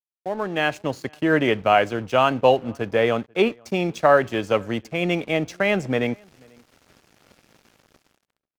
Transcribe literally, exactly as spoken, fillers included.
Former National Security Advisor John Bolton today on eighteen charges of retaining and transmitting